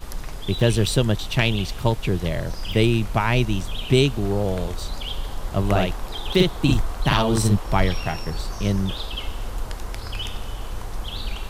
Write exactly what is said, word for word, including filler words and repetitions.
because there's so much Chinese culture there, they buy these big rolls of like fifty thousand firecrackers in